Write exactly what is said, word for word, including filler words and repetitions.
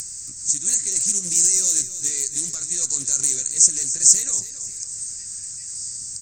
Si tuvieras que elegir un video de, de, de un partido contra River, ¿es el del tres cero?